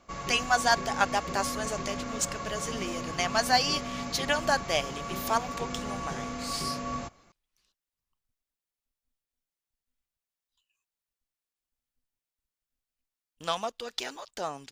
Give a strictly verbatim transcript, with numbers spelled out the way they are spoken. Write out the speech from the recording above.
tem umas adaptações até de música brasileira, né? Mas aí, tirando a Adele, me fala um pouquinho mais. Não, mas tô aqui anotando.